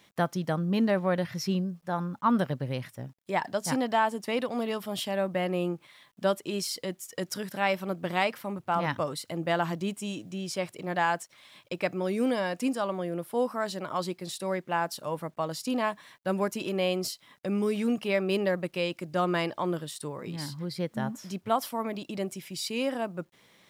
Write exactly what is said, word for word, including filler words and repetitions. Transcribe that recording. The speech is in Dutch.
dat die dan minder worden gezien dan andere berichten. Ja, dat is ja. inderdaad het tweede onderdeel van shadowbanning. Dat is het, het terugdraaien van het bereik van bepaalde ja. posts. En Bella Hadid die, die zegt inderdaad, ik heb miljoenen, tientallen miljoenen volgers en als ik een story plaats over Palestina, dan wordt die ineens een miljoen keer minder bekeken dan mijn andere stories. Ja, hoe zit dat? Die platformen die identificeren be-